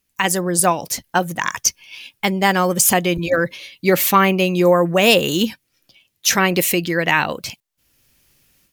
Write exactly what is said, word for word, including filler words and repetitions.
as a result of that. And then all of a sudden you're you're finding your way, trying to figure it out.